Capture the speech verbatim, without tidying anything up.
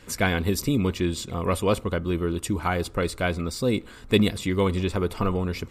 this guy on his team, which is uh, Russell Westbrook, I believe, are the two highest priced guys on the slate, then yes, you're going to just have a ton of ownership